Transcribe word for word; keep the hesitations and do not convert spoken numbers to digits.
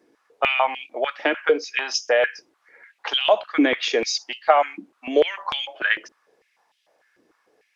um, what happens is that cloud connections become more complex